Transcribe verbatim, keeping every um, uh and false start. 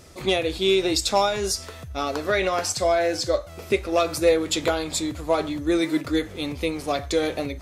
Looking at it here, these tyres, uh, they're very nice tyres, got thick lugs there which are going to provide you really good grip in things like dirt and the